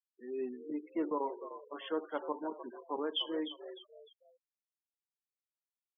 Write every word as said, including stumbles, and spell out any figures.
Miejskiego Ośrodka Pomocy Społecznej